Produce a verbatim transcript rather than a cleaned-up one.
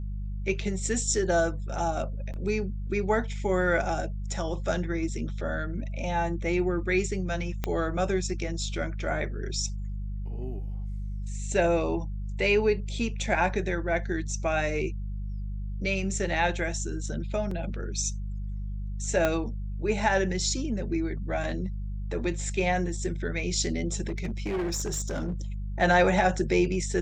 it consisted of uh, we we worked for a telefundraising firm, and they were raising money for Mothers Against Drunk Drivers. Oh. So they would keep track of their records by names and addresses and phone numbers. So we had a machine that we would run that would scan this information into the computer system, and I would have to babysit